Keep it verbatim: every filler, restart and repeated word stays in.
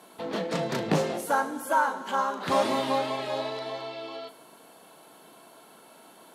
สรรสร้างทางคน